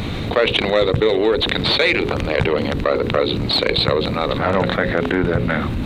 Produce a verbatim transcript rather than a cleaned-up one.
Question whether Bill Wirtz can say to them they're doing it by the president's say-so is another matter. I don't think I'd do that now.